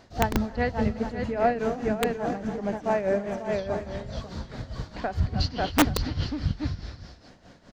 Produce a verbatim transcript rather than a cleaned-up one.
Zahlen im Hotel für vier Euro, vier Euro, eins Komma zwei Euro, zwei Euro. Krass, krass, krass.